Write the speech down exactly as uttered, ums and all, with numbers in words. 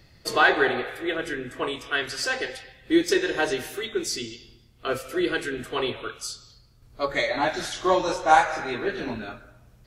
It's vibrating at three hundred twenty times a second, we would say that it has a frequency of three hundred twenty hertz. Okay, and I have to scroll this back to the original note.